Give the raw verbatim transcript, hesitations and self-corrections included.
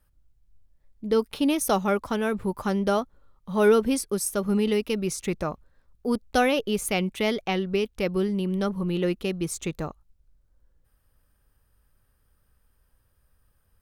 দক্ষিণে চহৰখনৰ ভূখণ্ড হ'ৰ'ভিচ উচ্চভূমিলৈকে বিস্তৃত, উত্তৰে ই চেণ্ট্ৰেল এলবে টেবুল নিম্নভূমিলৈকে বিস্তৃত।